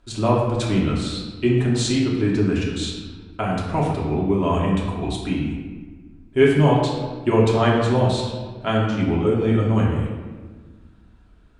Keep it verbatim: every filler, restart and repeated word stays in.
love between us, inconceivably delicious, and profitable will our intercourse be. If not, your time is lost, and you will only annoy me.